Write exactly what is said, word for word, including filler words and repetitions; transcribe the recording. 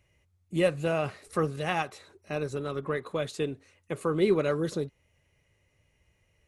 Yeah, the for that, that is another great question. And for me, what I recently